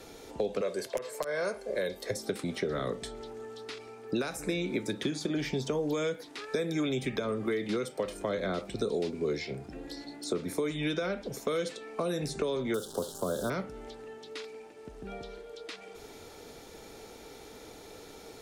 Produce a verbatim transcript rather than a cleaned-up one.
Open up the Spotify app and test the feature out. Lastly, if the two solutions don't work, then you will need to downgrade your Spotify app to the old version. So before you do that, first uninstall your Spotify app.